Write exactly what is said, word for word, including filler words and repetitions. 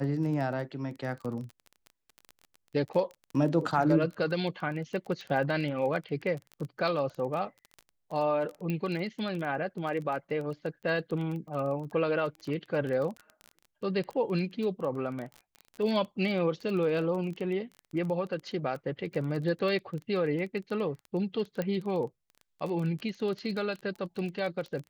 समझ नहीं आ रहा है कि मैं क्या करूं। देखो, मैं तो कुछ खाली गलत कदम उठाने से कुछ फायदा नहीं होगा, ठीक है, खुद का लॉस होगा। और उनको नहीं समझ में आ रहा है तुम्हारी बातें, हो सकता है तुम अ, उनको लग रहा हो चीट कर रहे हो। तो देखो, उनकी वो प्रॉब्लम है, तुम अपनी ओर से लॉयल हो उनके लिए, ये बहुत अच्छी बात है, ठीक है। मुझे तो एक खुशी हो रही है कि चलो तुम तो सही हो। अब उनकी सोच ही गलत है, तब तुम क्या कर सकते